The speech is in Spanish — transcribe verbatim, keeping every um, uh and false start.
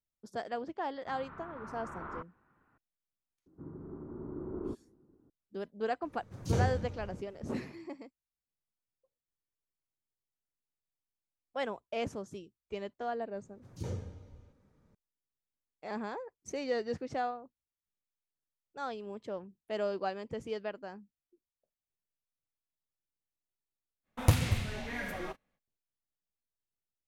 O sea, la música de él ahorita me gusta bastante. Dura, dura, compa- dura declaraciones. Bueno, eso sí, tiene toda la razón. Ajá, sí, yo, yo he escuchado, no, y mucho, pero igualmente sí es verdad.